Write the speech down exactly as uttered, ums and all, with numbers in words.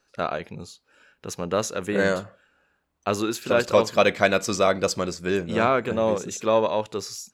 Ereignis, dass man das erwähnt. Ja. Also ist vielleicht auch gerade keiner zu sagen, dass man das will. Ne? Ja, genau. Ich glaube auch, dass es